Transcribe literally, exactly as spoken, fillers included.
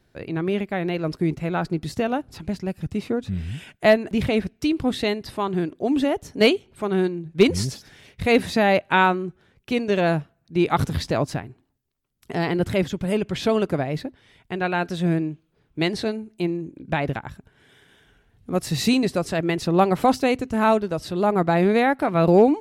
In Amerika, in Nederland kun je het helaas niet bestellen. Het zijn best lekkere t-shirts. Mm-hmm. En die geven tien procent van hun omzet, nee, van hun winst, winst. geven zij aan kinderen die achtergesteld zijn. Uh, en dat geven ze op een hele persoonlijke wijze. En daar laten ze hun mensen in bijdragen. Wat ze zien is dat zij mensen langer vast weten te houden, dat ze langer bij hun werken. Waarom?